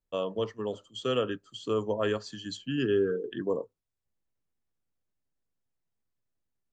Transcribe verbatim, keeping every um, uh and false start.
Euh, moi, je me lance tout seul, allez tous euh, voir ailleurs si j'y suis, et, et voilà.